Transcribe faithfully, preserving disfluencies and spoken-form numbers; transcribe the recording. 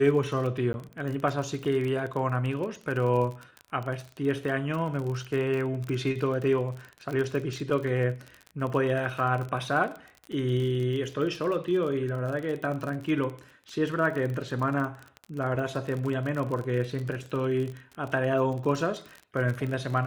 Yo vivo solo, tío. El año pasado sí que vivía con amigos, pero a partir de este año me busqué un pisito, te digo, salió este pisito que no podía dejar pasar y estoy solo, tío, y la verdad que tan tranquilo. Sí es verdad que entre semana la verdad se hace muy ameno porque siempre estoy atareado con cosas, pero en fin de semana